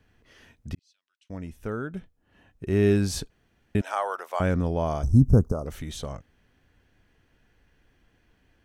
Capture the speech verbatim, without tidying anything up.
December twenty-third is in Howard of I Am the Law. He picked out a few songs.